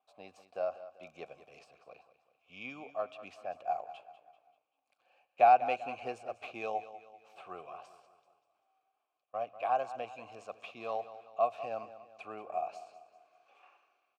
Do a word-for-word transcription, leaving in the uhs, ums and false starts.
needs to be given, basically. You are to be sent out. God making his appeal through us. Right? God is making his appeal of him through us.